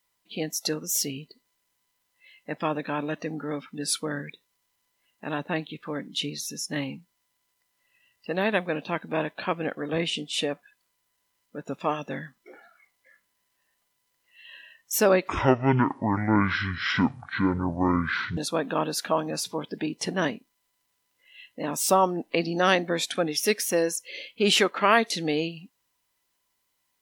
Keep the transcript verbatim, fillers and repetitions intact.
can't steal the seed. And Father God, let them grow from this word. And I thank you for it in Jesus' name. Tonight I'm going to talk about a covenant relationship with the Father. So a covenant relationship generation is what God is calling us for to be tonight. Now Psalm eighty-nine verse twenty-six says, He shall cry to me,